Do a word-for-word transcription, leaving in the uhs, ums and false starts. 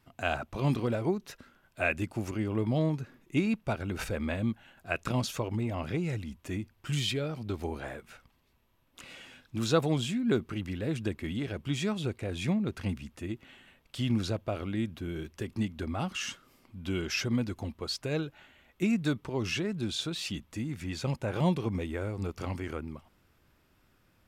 à prendre la route, à découvrir le monde et, par le fait même, à transformer en réalité plusieurs de vos rêves. Nous avons eu le privilège d'accueillir à plusieurs occasions notre invité qui nous a parlé de techniques de marche, de chemin de Compostelle et de projets de société visant à rendre meilleur notre environnement.